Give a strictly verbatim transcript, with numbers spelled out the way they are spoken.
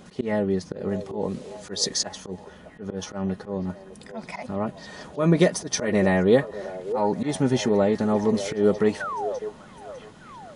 key areas that are important for a successful reverse round a corner. Okay. All right. When we get to the training area, I'll use my visual aid and I'll run through a brief